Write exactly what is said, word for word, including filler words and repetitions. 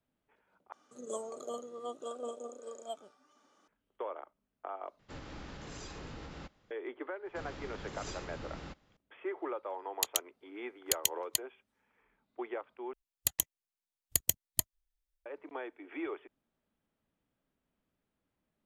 Τώρα, α, ε, η κυβέρνηση ανακοίνωσε κάποια μέτρα. Ψίχουλα τα ονόμασαν οι ίδιοι αγρότες που για αυτούς έτοιμα επιβίωση